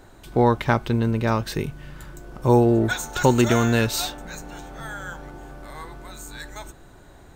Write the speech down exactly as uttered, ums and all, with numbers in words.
War captain in the galaxy. Oh, totally doing this.